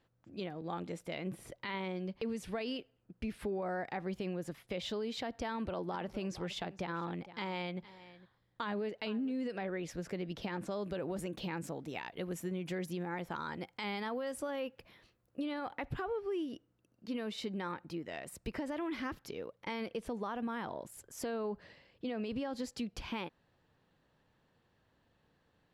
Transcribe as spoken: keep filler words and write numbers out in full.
you know, long distance. And it was right before everything was officially shut down, but a lot of things were shut down. And I was, I knew that my race was going to be canceled, but it wasn't canceled yet. It was the New Jersey Marathon. And I was like, you know, I probably, you know, should not do this because I don't have to. And it's a lot of miles. So, you know, maybe I'll just do ten.